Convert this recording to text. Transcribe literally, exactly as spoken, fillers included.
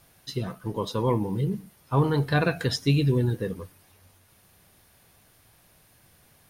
renunciar en qualsevol moment a un encàrrec que estigui duent a terme.